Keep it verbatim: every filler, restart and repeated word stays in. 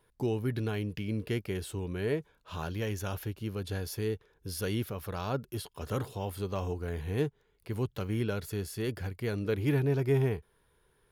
Covid nineteen کے کیسوں میں حالیہ اضافے کی وجہ سے ضعیف افراد اس قدر خوف زدہ ہو گئے ہیں کہ وہ طویل عرصے سے گھر کے اندر ہی رہنے لگے ہیں۔